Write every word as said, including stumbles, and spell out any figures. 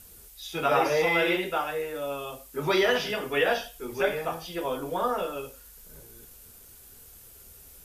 se barrer, s'en aller, barrer, euh, le voyage, partir, le voyage, le exact, voyage. Partir loin. Euh,